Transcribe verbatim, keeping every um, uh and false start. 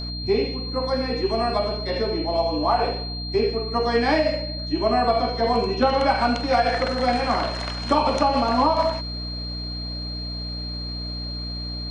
সেই পুত্ৰ কন্যাই জীৱনৰ বাটত কেতিয়াও বিফল হ'ব নোৱাৰে। সেই পুত্ৰ কন্যাই জীৱনৰ বাটত কেৱল নিজৰ বাবে শান্তি আয়ত্ত কৰিব এনে নহয়, দহজন মানুহক